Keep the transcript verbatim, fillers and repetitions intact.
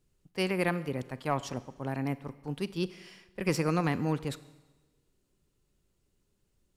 Telegram, diretta chiocciola popolarenetwork punto it, perché secondo me molti ascoltatori